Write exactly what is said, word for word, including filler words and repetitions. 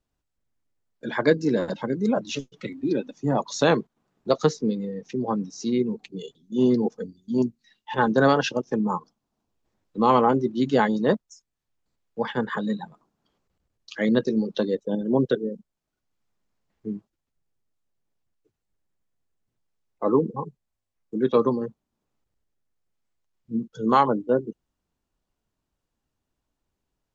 الحاجات دي لا، الحاجات دي لا، دي شركه كبيره، ده فيها اقسام. ده قسم فيه مهندسين وكيميائيين وفنيين. احنا عندنا بقى، انا شغال في المعمل. المعمل عندي بيجي عينات واحنا نحللها بقى. عينات المنتجات، يعني المنتج. مم. علوم، اه. كليه علوم، ايه. المعمل ده